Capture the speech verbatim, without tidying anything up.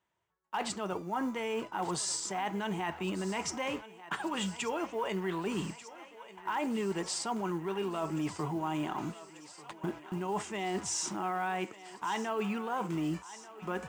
I just know that one day I was sad and unhappy, and the next day I was joyful and relieved. I knew that someone really loved me for who I am. No offense, all right? I know you love me, but